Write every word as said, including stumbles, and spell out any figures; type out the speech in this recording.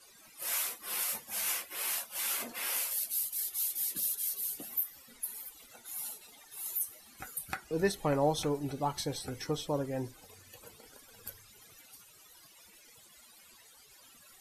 At this point I also opened up access to the truss rod again.